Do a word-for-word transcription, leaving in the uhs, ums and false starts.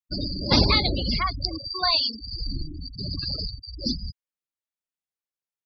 An enemy has been slain.